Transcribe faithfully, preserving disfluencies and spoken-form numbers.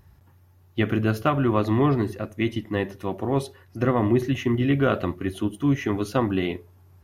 Я предоставлю возможность ответить на этот вопрос здравомыслящим делегатам, присутствующим в Ассамблее.